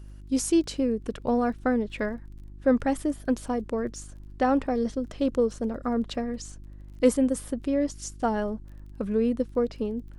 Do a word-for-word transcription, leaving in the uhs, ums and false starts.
You see, too, that all our furniture, from presses and sideboards down to our little tables and our armchairs, is in the severest style of Louis the Fourteenth.